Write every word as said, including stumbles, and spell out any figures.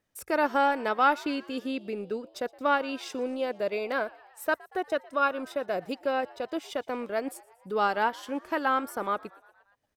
स्करः नवाशीतिः बिन्दु चत्वारि शून्य दरेण सप्तचत्वारिंशदधिक चतुःशतं रन्स् द्वारा शृङ्खलां समापित।